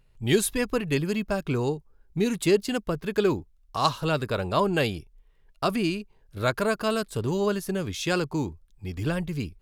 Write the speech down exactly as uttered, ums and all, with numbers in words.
News paper delivery ప్యాక్లో మీరు చేర్చిన పత్రికలు ఆహ్లాదకరంగా ఉన్నాయి. అవి రకరకాల చదువవలసిన విషయాలకు నిధి లాంటివి.